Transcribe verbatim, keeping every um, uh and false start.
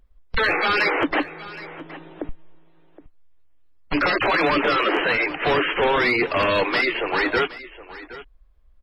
Car twenty-one's on the same four-story uh, masonry. There's